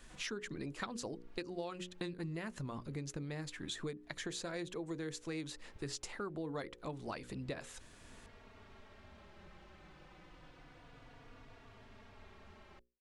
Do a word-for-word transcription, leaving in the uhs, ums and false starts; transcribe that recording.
Churchmen in council, it launched an anathema against the masters who had exercised over their slaves this terrible right of life and death.